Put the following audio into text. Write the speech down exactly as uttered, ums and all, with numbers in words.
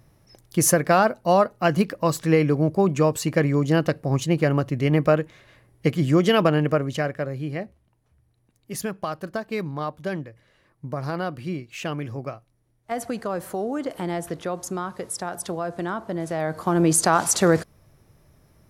कि सरकार और अधिक ऑस्ट्रेलियाई लोगों को जॉब सीकर योजना तक पहुंचने की अनुमति देने पर एक योजना बनाने पर विचार कर रही है। इसमें पात्रता के मापदंड बढ़ाना भी शामिल होगा। As we go forward and as the jobs market starts to open up and as our economy starts to recover,